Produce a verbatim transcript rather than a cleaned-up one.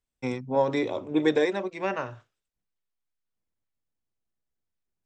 Nih, mau di, dibedain apa gimana?